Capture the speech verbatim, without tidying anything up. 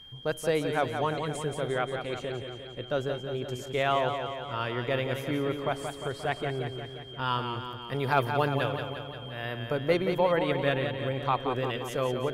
Let's say you have one instance of your application. It doesn't need to scale. Uh, you're getting a few requests per second, um, and you have one node. Uh, but maybe you've already embedded Ring Pop within it. So what